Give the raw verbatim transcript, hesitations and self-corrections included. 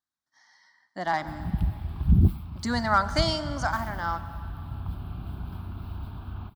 that I'm doing the wrong things, or I don't know.